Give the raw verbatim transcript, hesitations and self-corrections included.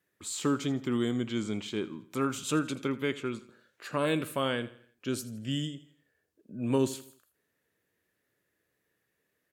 searching through images and shit, they're searching through pictures, trying to find just the most